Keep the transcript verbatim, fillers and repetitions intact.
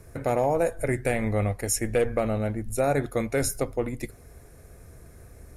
Le parole ritengono che si debbano analizzare il contesto politico